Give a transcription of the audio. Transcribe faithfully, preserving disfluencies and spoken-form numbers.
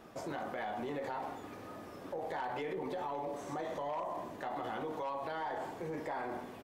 ลักษณะแบบนี้นะครับโอกาสเดียวที่ผมจะเอาไม้กอล์ฟกลับมาหาลูกกอล์ฟได้ก็คือการ